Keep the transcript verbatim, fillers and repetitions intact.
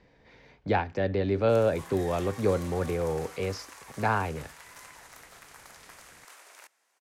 อยากจะ deliver ไอตัวรถยนต์โมเดล S ได้เนี่ย